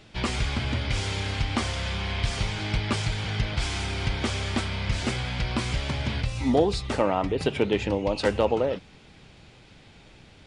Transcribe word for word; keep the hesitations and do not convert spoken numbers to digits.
Most karambits, the traditional ones, are double-edged.